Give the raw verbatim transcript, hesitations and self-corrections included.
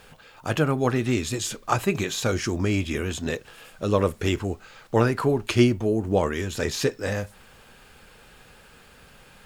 I don't know what it is. It's I think it's social media, isn't it? A lot of people, what are they called? Keyboard warriors. They sit there